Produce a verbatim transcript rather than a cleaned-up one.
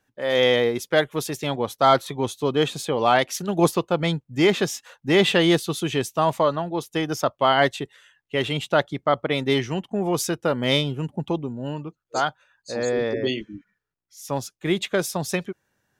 É, espero que vocês tenham gostado. Se gostou, deixa seu like. Se não gostou também, deixa, deixa aí a sua sugestão. Fala, não gostei dessa parte, que a gente está aqui para aprender junto com você também, junto com todo mundo, tá? São, é, sempre são críticas são sempre